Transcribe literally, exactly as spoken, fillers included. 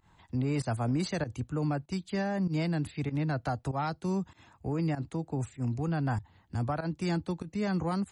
Ny zava-misy ara-diplomatika ny ainan'ny firenena tato ato hoy ny antoko fiombonana. Nambaran'ity antoko ity androany